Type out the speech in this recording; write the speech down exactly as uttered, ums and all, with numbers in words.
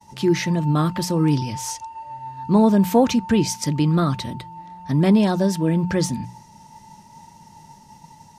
execution of Marcus Aurelius. More than forty priests had been martyred, and many others were in prison.